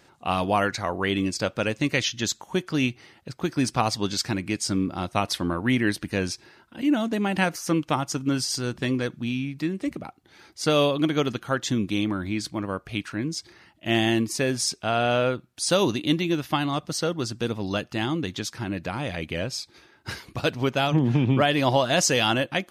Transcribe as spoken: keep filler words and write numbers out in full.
uh, Water Tower rating and stuff, but I think I should just quickly, as quickly as possible, just kind of get some uh, thoughts from our readers because, you know, they might have some thoughts on this uh, thing that we didn't think about. So I'm going to go to the Cartoon Gamer. He's one of our patrons and says, uh, so the ending of the final episode was a bit of a letdown. They just kind of die, I guess. But without writing a whole essay on it, I